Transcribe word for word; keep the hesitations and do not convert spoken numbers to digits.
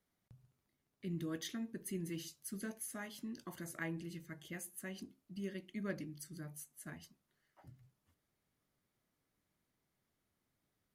In Deutschland beziehen sich Zusatzzeichen auf das eigentliche Verkehrszeichen direkt über dem Zusatzzeichen.